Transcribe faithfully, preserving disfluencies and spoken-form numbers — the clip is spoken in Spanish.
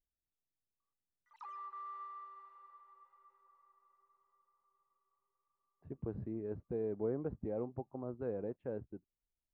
Sí, pues sí, este, voy a investigar un poco más de derecha, este,